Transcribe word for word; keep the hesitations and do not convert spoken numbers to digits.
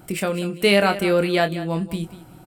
c'è un'intera teoria di One Piece